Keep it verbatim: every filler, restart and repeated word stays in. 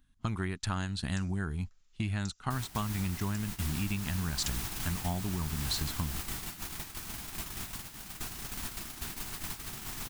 Hungry at times and weary, he has corresponding enjoyment in eating and resting, and all the wilderness is home.